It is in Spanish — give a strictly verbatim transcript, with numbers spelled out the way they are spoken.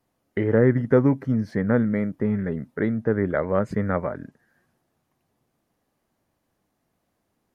Era editado quincenalmente en la imprenta de la base naval.